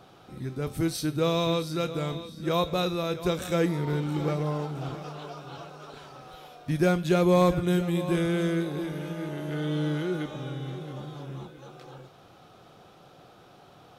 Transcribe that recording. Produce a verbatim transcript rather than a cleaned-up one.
یه دفعه صدا زدم یا بضعت خیر الورا، دیدم جواب نمیده.